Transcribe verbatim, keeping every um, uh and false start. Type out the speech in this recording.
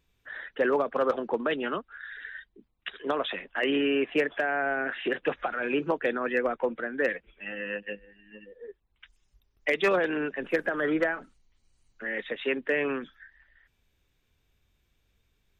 que luego apruebes un convenio, ¿no? No lo sé, hay cierta, ciertos paralelismos que no llego a comprender. Eh, ellos, en, en cierta medida, eh, se sienten